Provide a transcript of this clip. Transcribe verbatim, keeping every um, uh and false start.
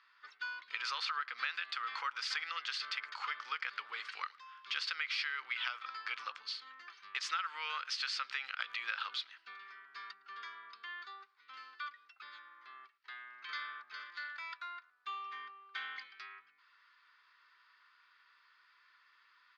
It is also recommended to record the signal just to take a quick look at the waveform, just to make sure we have good levels. It's not a rule, it's just something I do that helps me.